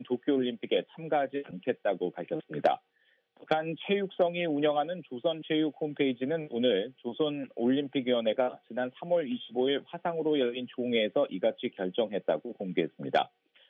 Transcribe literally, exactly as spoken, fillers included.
도쿄올림픽에 참가하지 않겠다고 밝혔습니다. 북한 체육성이 운영하는 조선체육 홈페이지는 오늘 조선올림픽위원회가 지난 삼월 이십오일 화상으로 열린 총회에서 이같이 결정했다고 공개했습니다.